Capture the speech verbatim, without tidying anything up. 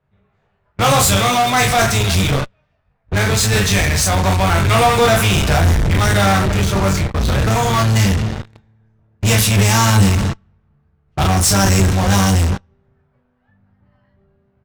Non lo so, non l'ho mai fatto in giro. Una cosa del genere, stavo componendo, non l'ho ancora finita, mi manca giusto quasi cosa. Le donne, dieci reali, avanzare il morale.